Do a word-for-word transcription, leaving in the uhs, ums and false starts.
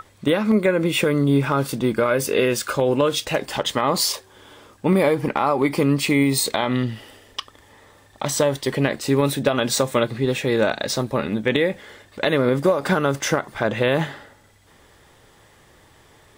The app I'm going to be showing you how to do, guys, is called Logitech Touch Mouse. When we open it out, we can choose um, a server to connect to. Once we download the software on our computer, I'll show you that at some point in the video. But anyway, we've got a kind of trackpad here.